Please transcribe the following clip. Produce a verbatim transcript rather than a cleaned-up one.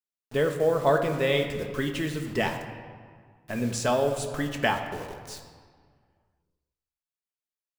Therefore hearken they to the preachers of death, and themselves preach backwards.